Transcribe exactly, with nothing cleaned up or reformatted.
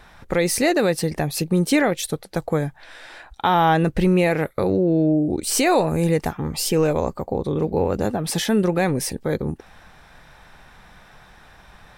происследовать или там сегментировать что-то такое. А, например, у сео или там C-level какого-то другого, да, там совершенно другая мысль, поэтому...